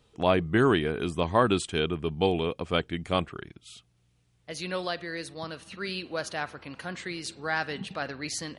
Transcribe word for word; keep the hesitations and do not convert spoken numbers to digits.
Liberia is the hardest hit of the Ebola-affected countries. As you know, Liberia is one of three West African countries ravaged by the recent